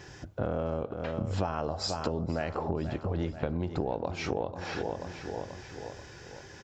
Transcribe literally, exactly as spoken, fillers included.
ö, választod meg, hogy, hogy éppen mit olvasol.